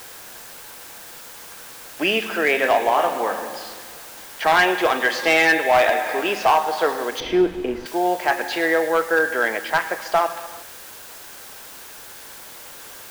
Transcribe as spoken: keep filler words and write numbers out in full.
We've created a lot of words, trying to understand why a police officer would shoot a school cafeteria worker during a traffic stop,